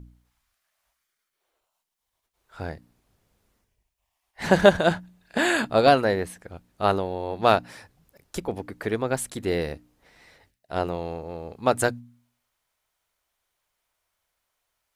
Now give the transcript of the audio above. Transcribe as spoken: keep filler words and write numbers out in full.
はい。わかんないですか。あのーまあ、結構僕車が好きで、あのーまあ、ざっ